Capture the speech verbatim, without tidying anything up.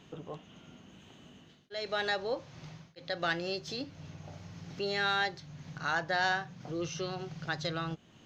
করব। কলাই বানাবো, এটা বানিয়েছি। পেঁয়াজ, আদা, রসুন, কাঁচা লঙ্কা